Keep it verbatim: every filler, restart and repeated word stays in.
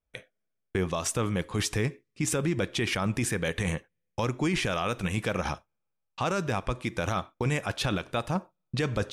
वे वास्तव में खुश थे कि सभी बच्चे शांति से बैठे हैं और कोई शरारत नहीं कर रहा। हर अध्यापक की तरह उन्हें अच्छा लगता था जब बच्चे